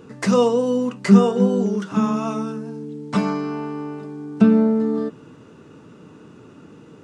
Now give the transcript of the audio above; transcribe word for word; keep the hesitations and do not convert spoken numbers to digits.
Cold, cold heart.